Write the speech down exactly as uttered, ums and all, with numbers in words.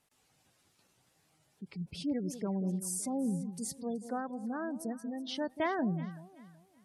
The computer was going insane, displayed garbled nonsense, and then shut down.